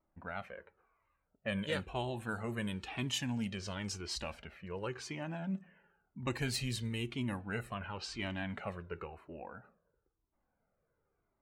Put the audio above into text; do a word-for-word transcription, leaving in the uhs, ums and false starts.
graphic. And, yeah. and Paul Verhoeven intentionally designs this stuff to feel like C N N because he's making a riff on how C N N covered the Gulf War.